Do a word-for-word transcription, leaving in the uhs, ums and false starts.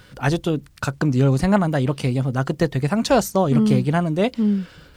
아직도 가끔 네 얼굴 생각난다 이렇게 얘기해서 나 그때 되게 상처였어 이렇게 음. 얘기를 하는데 음.